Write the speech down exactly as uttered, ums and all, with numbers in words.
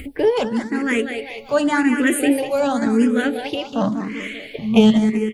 good. We feel like going out and blessing the world, and we love people. And